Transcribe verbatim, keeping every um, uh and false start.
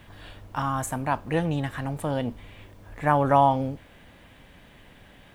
สำหรับเรื่องนี้นะคะน้องเฟิร์นเราลอง